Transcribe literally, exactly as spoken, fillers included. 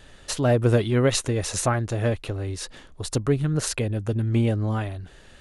This labour that Eurystheus assigned to Hercules was to bring him the skin of the Nemean lion.